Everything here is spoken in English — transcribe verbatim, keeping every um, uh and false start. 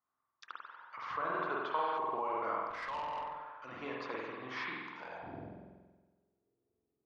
A friend had told the boy about the shop, and he had taken his sheep there.